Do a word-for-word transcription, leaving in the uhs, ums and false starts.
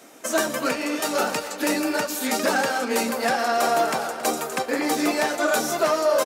Забыла ты навсегда меня, ведь я простой.